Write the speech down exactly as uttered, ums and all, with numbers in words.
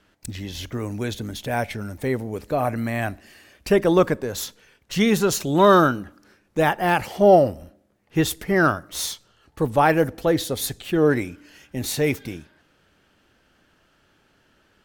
Jesus grew in wisdom and stature and in favor with God and man. Take a look at this. Jesus learned that at home, his parents provided a place of security and safety.